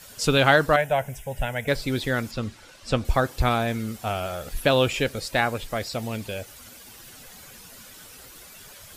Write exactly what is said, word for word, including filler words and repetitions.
So they hired Brian Dawkins full-time. I guess he was here on some, some part-time uh, fellowship established by someone to